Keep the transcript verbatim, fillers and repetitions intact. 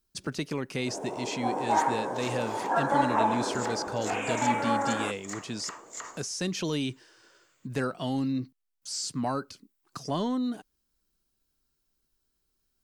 this particular case, the issue is that they have implemented a new service called W D D A, which is essentially their own smart clone.